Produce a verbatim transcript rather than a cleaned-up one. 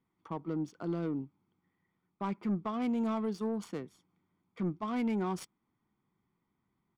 problems alone. By combining our resources, combining our